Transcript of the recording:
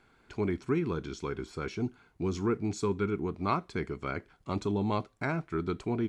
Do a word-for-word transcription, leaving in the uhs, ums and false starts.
twenty-three legislative session was written so that it would not take effect until a month after the twenty